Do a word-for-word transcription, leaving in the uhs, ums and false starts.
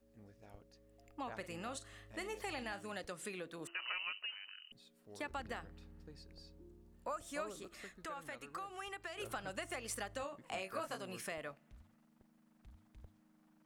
Μα ο Πετεινός δεν ήθελε να δούνε τον φίλο του και απαντά: όχι, όχι, το αφεντικό μου είναι περήφανο, δεν θέλει στρατό, εγώ θα τον υφέρω.